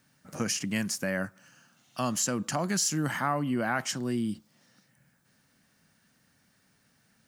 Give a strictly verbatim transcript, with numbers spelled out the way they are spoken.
pushed against there. Um, so talk us through how you actually